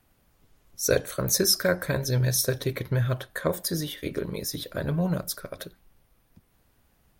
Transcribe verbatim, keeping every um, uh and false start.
Seit Franziska kein Semesterticket mehr hat, kauft sie sich regelmäßig eine Monatskarte.